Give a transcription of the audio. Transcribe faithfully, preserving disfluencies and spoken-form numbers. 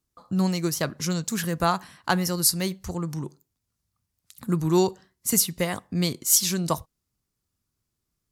non négociable. Je ne toucherai pas à mes heures de sommeil pour le boulot. Le boulot, c'est super, mais si je ne dors pas,